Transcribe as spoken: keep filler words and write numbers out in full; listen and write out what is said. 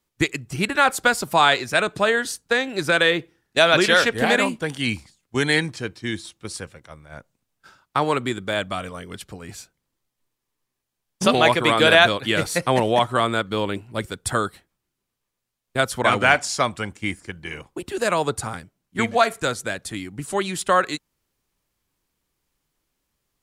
He did not specify. Is that a players thing? Is that a yeah, I'm not leadership sure. committee? Yeah, I don't think he went into too specific on that. I want to be the bad body language police. Something I could be good at? Build- yes. I want to walk around that building like the Turk. That's what now I want. That's something Keith could do. We do that all the time. Your Even- wife does that to you. Before you start, it-